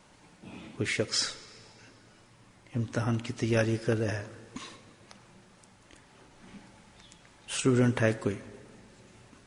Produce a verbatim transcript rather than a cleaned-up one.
कोई शख्स इम्तिहान की तैयारी कर रहा है, स्टूडेंट है कोई,